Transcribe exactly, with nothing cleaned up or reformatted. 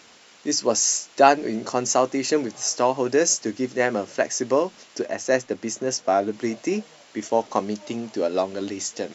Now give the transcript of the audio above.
This was done in consultation with the stallholders to give them a flexible to assess the business viability before committing to a longer lease term.